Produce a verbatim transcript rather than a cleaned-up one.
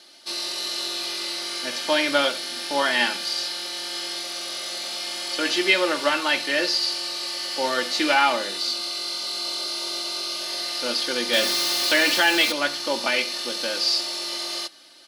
It's pulling about four amps. So it should be able to run like this for two hours. So it's really good. So I'm going to try and make an electrical bike with this.